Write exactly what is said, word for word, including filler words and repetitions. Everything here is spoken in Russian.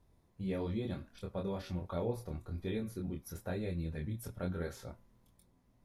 Я уверен, что под вашим руководством Конференция будет в состоянии добиться прогресса.